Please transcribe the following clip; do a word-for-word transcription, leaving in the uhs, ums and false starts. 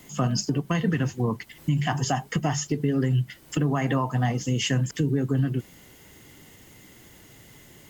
funds to do quite a bit of work in capacity building for the wider organization. So we're going to do